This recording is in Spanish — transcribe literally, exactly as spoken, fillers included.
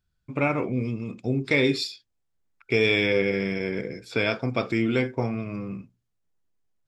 Comprar un, un case que sea compatible con,